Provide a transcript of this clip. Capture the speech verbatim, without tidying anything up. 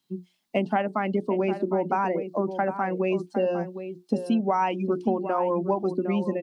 and try to find different ways to go about it, or try to find ways to to see why you were told no, or what was the reason.